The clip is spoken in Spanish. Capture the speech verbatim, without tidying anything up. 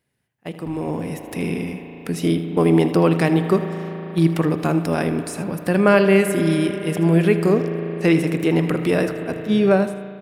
Hay como este, pues sí, movimiento volcánico y por lo tanto hay muchas aguas termales y es muy rico. Se dice que tienen propiedades curativas.